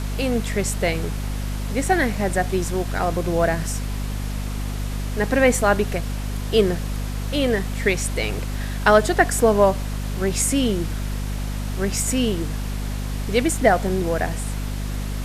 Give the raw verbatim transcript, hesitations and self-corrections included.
Interesting. Kde sa nachádza prízvuk alebo dôraz? Na prvej slabike. In. Interesting. Ale čo tak slovo receive? Receive. Kde by si dal ten dôraz?